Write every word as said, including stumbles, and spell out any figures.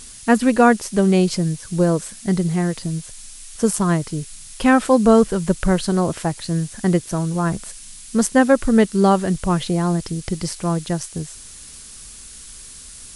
As regards donations, wills, and inheritance, society, careful both of the personal affections and its own rights, must never permit love and partiality to destroy justice.